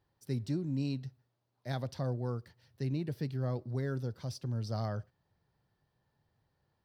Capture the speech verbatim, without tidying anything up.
They do need avatar work. They need to figure out where their customers are.